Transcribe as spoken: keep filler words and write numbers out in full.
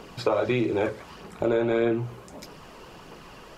started eating it, and then um,